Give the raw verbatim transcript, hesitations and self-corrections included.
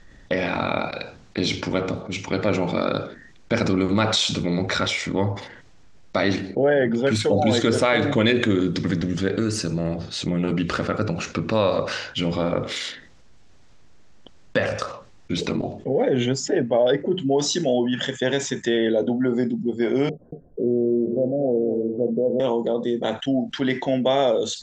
Et, euh, et je pourrais pas, je pourrais pas genre euh, perdre le match devant mon crash, tu vois. Bah, il- Ouais, plus, en exactement, plus que ça, il exactement. connaît que W W E, c'est mon, c'est mon hobby préféré, donc je peux pas genre euh, perdre, justement. Ouais, je sais. Bah, écoute, moi aussi, mon hobby préféré, c'était la W W E. Et vraiment, euh, j'adorais regarder bah, tous tous les combats euh,